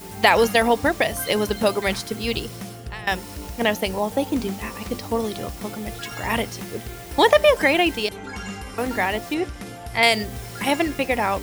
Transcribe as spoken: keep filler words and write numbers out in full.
that was their whole purpose. It was a pilgrimage to beauty. Um, and I was saying, well, if they can do that, I could totally do a pilgrimage to gratitude. Wouldn't that be a great idea? In gratitude. And I haven't figured out